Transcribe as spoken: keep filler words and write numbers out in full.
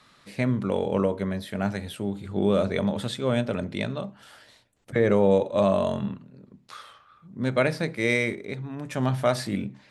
ejemplo, o lo que mencionas de Jesús y Judas, digamos, o sea, sí, obviamente lo entiendo, pero um, me parece que es mucho más fácil.